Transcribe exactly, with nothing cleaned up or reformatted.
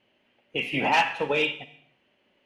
If you have to wait